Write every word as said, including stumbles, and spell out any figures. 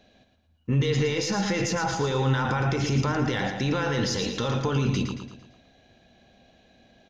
Desde esa fecha fue una participante activa del sector político.